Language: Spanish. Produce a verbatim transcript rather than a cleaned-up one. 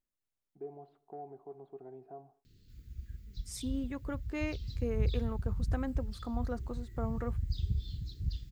vemos cómo mejor nos organizamos. Sí, yo creo que, que en lo que justamente buscamos las cosas para un refugio